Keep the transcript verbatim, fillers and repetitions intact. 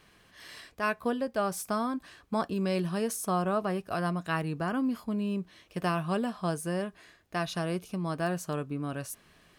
در کل داستان ما ایمیل های سارا و یک آدم غریبه رو میخونیم که در حال حاضر در شرایطی که مادر سارا بیمار است